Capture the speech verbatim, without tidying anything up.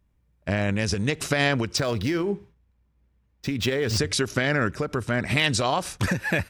And as a Knick fan would tell you, T J, a Sixer fan or a Clipper fan, hands off.